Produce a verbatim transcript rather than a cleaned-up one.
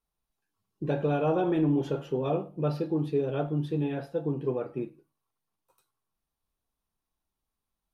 Declaradament homosexual, va ser considerat un cineasta controvertit.